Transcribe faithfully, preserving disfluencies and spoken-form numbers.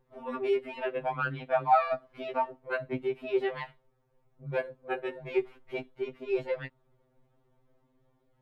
ตัว บี ที มันเป็นประมาณนี้แปลว่า P ต้องมันเป็น ที พี ใช่ไหมมันมันเป็น บี ที พี ใช่ไหม